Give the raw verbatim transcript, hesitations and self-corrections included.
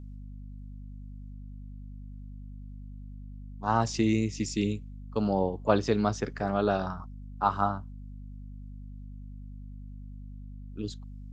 Ah, sí, sí, sí. Como cuál es el más cercano a la... Ajá. Los